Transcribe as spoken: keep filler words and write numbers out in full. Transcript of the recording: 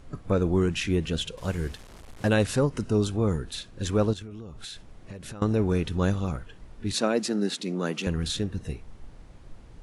by the words she had just uttered, and I felt that those words, as well as her looks, had found their way to my heart, besides enlisting my generous sympathy.